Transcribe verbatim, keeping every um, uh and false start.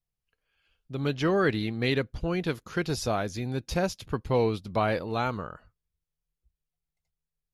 The majority made a point of criticizing the test proposed by Lamer.